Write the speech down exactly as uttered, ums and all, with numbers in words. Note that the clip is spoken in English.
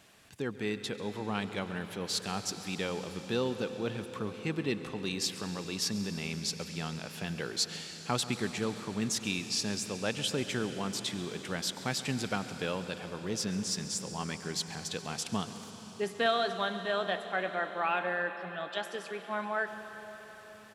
their bid to override Governor Phil Scott's veto of a bill that would have prohibited police from releasing the names of young offenders. House Speaker Jill Kerwinsky says the legislature wants to address questions about the bill that have arisen since the lawmakers passed it last month. This bill is one bill that's part of our broader criminal justice reform work.